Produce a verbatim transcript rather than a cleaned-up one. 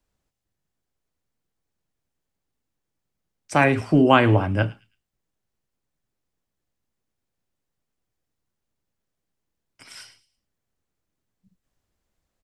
在户外玩的，